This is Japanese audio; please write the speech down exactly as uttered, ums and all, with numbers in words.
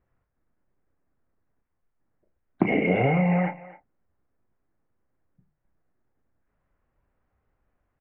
ええ